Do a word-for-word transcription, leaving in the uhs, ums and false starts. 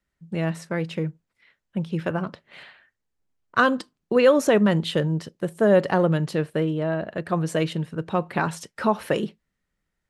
Yes, very true. Thank you for that. And we also mentioned the third element of the uh, conversation for the podcast, coffee.